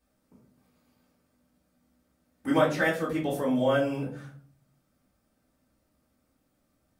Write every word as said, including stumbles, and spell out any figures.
We might transfer people from one